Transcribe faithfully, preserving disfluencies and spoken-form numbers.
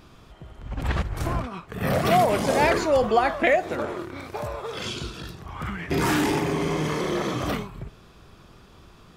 Oh, it's an actual Black Panther.